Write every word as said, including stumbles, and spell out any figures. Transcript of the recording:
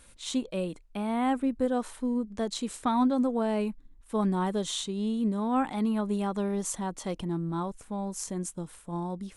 She ate every bit of food that she found on the way, for neither she nor any of the others had taken a mouthful since the fall before.